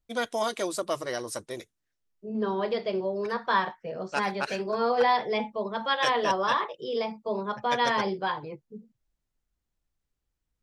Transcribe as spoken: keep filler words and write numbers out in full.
¿Y la esponja que usa para fregar los sartenes? No, yo tengo una parte, o sea, yo tengo la, la esponja para lavar y la esponja para el baño.